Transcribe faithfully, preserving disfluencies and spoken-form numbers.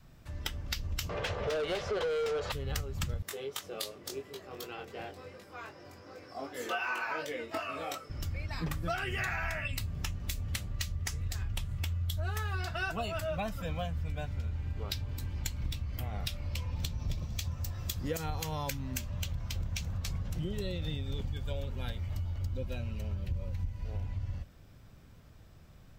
Well, yesterday was Finale's birthday, so we can comment on that. Okay. Okay. Wait, one thing, one thing, one thing. What? Ah. Yeah. Um. Usually, you don't like the than normal.